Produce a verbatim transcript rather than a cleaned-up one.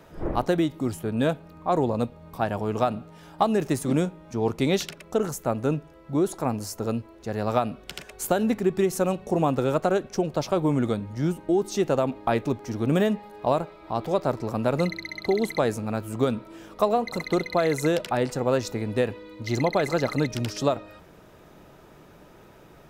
Ата бейт көрістөніне аруланып қайра қойылған. Ан ертесі күні Жогорку Кеңеш Қырғызстандың көз қарандыстығын жариялаған. Сталиндік репрессияның құрмандығы қатары чоңташқа көмілген жүз отыз жеті адам айтылып жүргеніменен, алар атуға тартылғандардың тоғыз пайызын ғана түзген. Қалған қырық төрт пайызы айыл чарбада жетегендер, жиырма пайызға жақыны жұмысшылар.